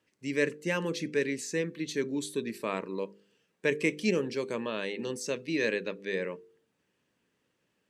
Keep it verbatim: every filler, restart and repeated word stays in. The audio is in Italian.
Divertiamoci per il semplice gusto di farlo, perché chi non gioca mai non sa vivere davvero.